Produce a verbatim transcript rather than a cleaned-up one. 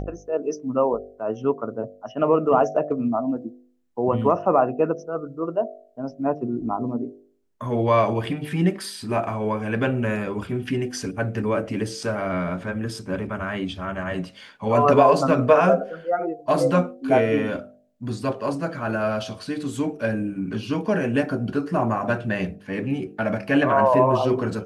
مسلسل اسمه دوت بتاع الجوكر ده، عشان انا برضو عايز اتاكد من المعلومه دي. هو مم. توفى بعد كده بسبب الدور ده؟ انا سمعت المعلومه دي. هو وخيم فينيكس، لا هو غالبا آه، وخيم فينيكس لحد دلوقتي لسه، فاهم، لسه تقريبا عايش يعني عادي. هو انت اه بقى لا، قصدك ما هو بقى، كان بيعمل الاثنين قصدك الاثنين. آه، بالظبط قصدك على شخصية الزو... ال- الجوكر اللي هي كانت بتطلع مع باتمان، فاهمني؟ انا اه بتكلم عن فيلم اه الجوكر ايوه. ذات